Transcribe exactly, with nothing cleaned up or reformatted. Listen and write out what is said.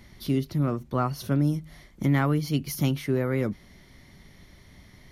accused him of blasphemy, and now he seeks sanctuary